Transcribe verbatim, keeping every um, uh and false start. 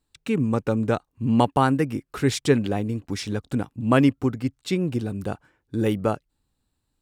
ꯀꯤ ꯃꯇꯝꯗ ꯃꯄꯥꯟꯗꯒꯤ ꯈ꯭ꯔꯤꯁꯇꯤꯌꯟ ꯂꯥꯏꯅꯤꯡ ꯄꯨꯁꯤꯜꯂꯛꯇꯨꯅ ꯃꯅꯤꯄꯨꯔꯒꯤ ꯆꯤꯡꯒꯤ ꯂꯝꯗ ꯂꯩꯕ